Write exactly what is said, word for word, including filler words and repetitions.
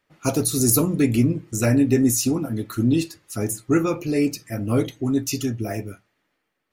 hatte zu Saisonbeginn seine Demission angekündigt, falls River Plate erneut ohne Titel bleibe.